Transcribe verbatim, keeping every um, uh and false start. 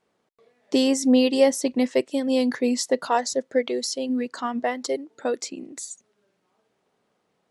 These media significantly increase the cost of producing recombinant proteins.